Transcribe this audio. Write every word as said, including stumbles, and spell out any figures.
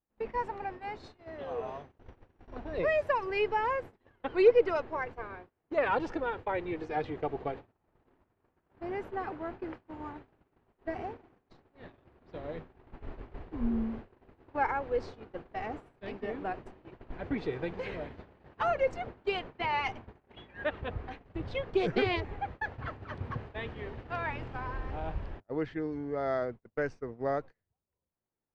Because I'm gonna miss you. Aww. Well, thanks. Please don't leave us. Well, you can do it part time. Yeah, I'll just come out and find you and just ask you a couple questions. But it's not working for the Edge. Yeah, sorry. Mm. Well, I wish you the best. Thank and you. Good luck to you. I appreciate it. Thank you so much. Oh, did you get that? Did you get that? Thank you. All right, bye. Uh, I wish you uh, the best of luck.